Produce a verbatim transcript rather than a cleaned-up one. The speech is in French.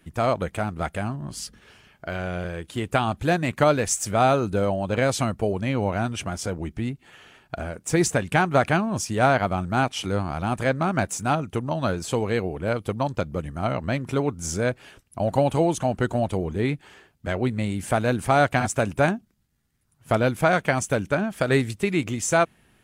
de camp de vacances, euh, qui est en pleine école estivale de on dresse un poney au ranch Massawippi. Euh, tu sais, c'était le camp de vacances hier avant le match, là. À l'entraînement matinal, tout le monde a le sourire aux lèvres, tout le monde était de bonne humeur. Même Claude disait, on contrôle ce qu'on peut contrôler. Ben oui, mais il fallait le faire quand c'était le temps. Il fallait le faire quand c'était le temps. Il fallait éviter les glissades